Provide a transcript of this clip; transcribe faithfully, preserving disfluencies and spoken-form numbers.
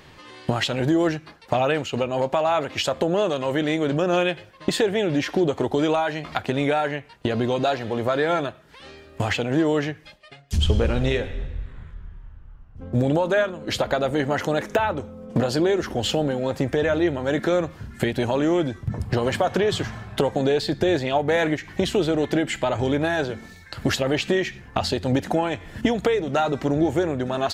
No Hashtag de hoje, falaremos sobre a nova palavra que está tomando a nova língua de Banânia e servindo de escudo à crocodilagem, à quilingagem e à bigodagem bolivariana. No Hashtag de hoje, soberania. O mundo moderno está cada vez mais conectado. Brasileiros consomem um anti-imperialismo americano feito em Hollywood. Jovens patrícios trocam D S Ts em albergues em suas Eurotrips para a Polinésia. Os travestis aceitam Bitcoin e um peido dado por um governo de uma nação